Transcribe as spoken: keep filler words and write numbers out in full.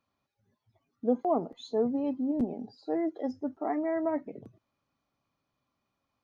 The former Soviet Union served as the primary market.